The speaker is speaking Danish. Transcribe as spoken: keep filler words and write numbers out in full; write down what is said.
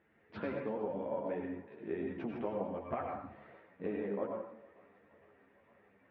Tre stopper og med øh, to stopper mod bakken. Øh, og